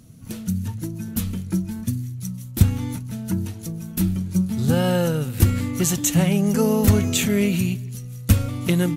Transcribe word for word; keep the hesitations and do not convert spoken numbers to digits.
Love is a tanglewood tree in a